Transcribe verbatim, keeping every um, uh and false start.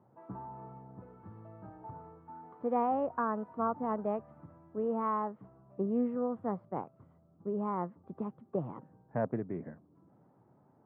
Today on Small Town Dicks, we have the usual suspects. We have Detective Dan. Happy to be here.